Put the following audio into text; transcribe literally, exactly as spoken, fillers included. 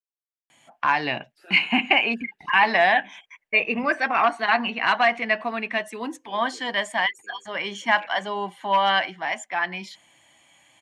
Alle. Ich alle. Äh, ich muss aber auch sagen, ich arbeite in der Kommunikationsbranche. Das heißt also, ich habe also vor, ich weiß gar nicht